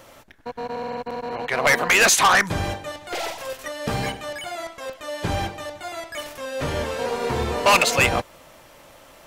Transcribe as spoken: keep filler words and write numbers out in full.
Don't get away from me this time! Honestly,